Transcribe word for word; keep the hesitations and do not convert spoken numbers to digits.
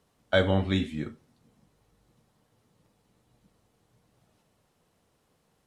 I won't leave you.